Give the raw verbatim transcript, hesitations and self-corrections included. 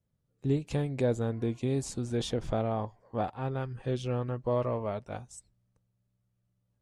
لیکن گزندگی سوزش فراق و الم هجران بار آورده است.